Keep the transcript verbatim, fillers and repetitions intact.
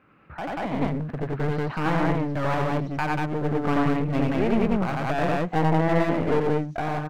pregnant for the first time, so I was absolutely going to make my grieving process, and then it was uh,